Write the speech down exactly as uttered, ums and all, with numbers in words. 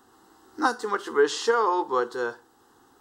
not too much of a show, but uh,